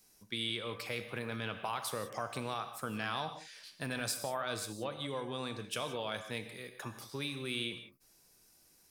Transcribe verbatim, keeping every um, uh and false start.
be okay putting them in a box or a parking lot for now. And then as far as what you are willing to juggle, I think it completely